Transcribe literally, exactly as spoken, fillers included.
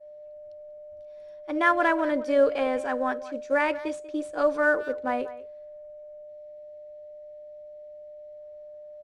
And now what I want to do is I want to drag this piece over with my